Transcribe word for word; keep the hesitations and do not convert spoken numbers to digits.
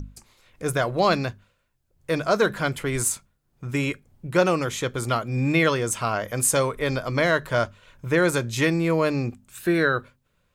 is that, one, in other countries, the gun ownership is not nearly as high. And so in America, there is a genuine fear